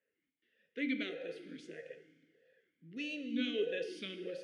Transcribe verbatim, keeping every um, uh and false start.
Think about this for a second. We know this son was